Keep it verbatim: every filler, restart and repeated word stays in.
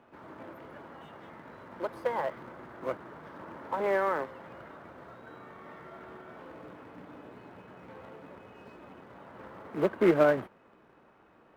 What's that? What? On your arm. Look behind.